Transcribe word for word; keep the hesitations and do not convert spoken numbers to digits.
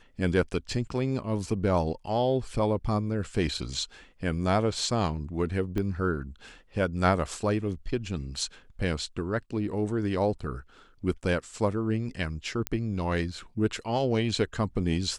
And at the tinkling of the bell all fell upon their faces, and not a sound would have been heard, had not a flight of pigeons passed directly over the altar, with that fluttering and chirping noise which always accompanies